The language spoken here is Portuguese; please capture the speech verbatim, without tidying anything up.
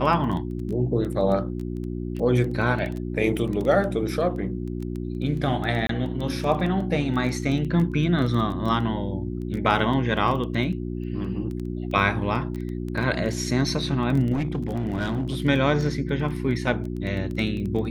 Falar ou não? Nunca ouvi falar. Onde Cara, tem em todo lugar? Todo shopping? então, é, no, no shopping não tem, mas tem em Campinas, lá lá no, em Barão Geraldo tem, Uhum. um bairro lá. Cara, é sensacional, é muito bom. É um dos melhores assim que eu já fui, sabe? É, tem